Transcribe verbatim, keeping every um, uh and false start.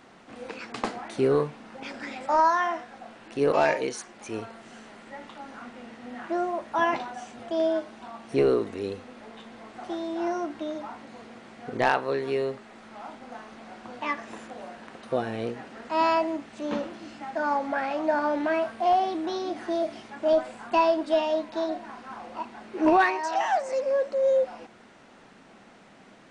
Q? R. Q R S T. Q R S T. U V. T U V. W. X. Y. N G. No my no my A B C. Next time J K. One thousand.